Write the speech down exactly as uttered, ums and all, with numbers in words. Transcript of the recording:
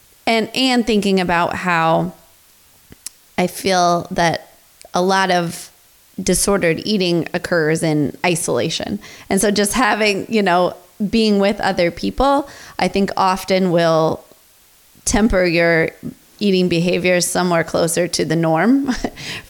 And, and thinking about how I feel that a lot of disordered eating occurs in isolation. And so just having, you know, being with other people, I think often will temper your eating behaviors somewhere closer to the norm